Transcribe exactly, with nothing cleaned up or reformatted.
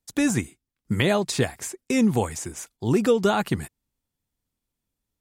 It's busy. Mail checks, invoices, legal documents.